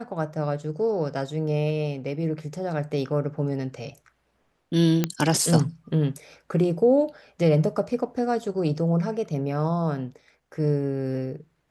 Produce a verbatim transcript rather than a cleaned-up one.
것 같아 가지고 나중에 내비로 길 찾아갈 때 이거를 보면은 돼. 음, 알았어. 응, 응. 그리고 이제 렌터카 픽업해가지고 이동을 하게 되면 그